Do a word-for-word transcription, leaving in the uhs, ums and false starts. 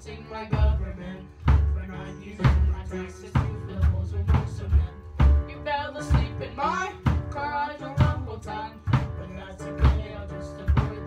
Sing my government, for nineties and my taxes to the holes of most of them. You fell asleep in my garage a couple times, but that's okay, I'll just avoid